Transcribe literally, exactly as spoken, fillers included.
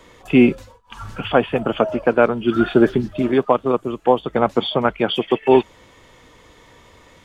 ti fai sempre fatica a dare un giudizio definitivo. Io parto dal presupposto che una persona che ha sottoposto